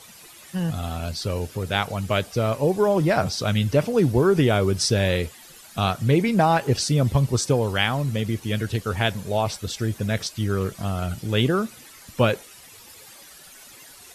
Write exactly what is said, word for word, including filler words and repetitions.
Hmm. Uh, so for that one, but uh, overall, yes. I mean, definitely worthy, I would say. Uh, maybe not if C M Punk was still around. Maybe if The Undertaker hadn't lost the streak the next year uh, later. But